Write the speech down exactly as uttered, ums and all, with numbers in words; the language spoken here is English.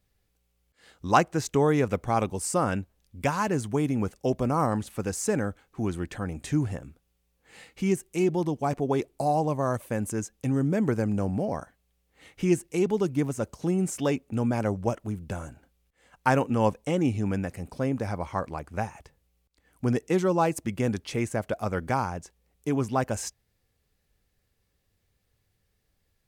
Like the story of the prodigal son, God is waiting with open arms for the sinner who is returning to him. He is able to wipe away all of our offenses and remember them no more. He is able to give us a clean slate no matter what we've done. I don't know of any human that can claim to have a heart like that. When the Israelites began to chase after other gods, it was like a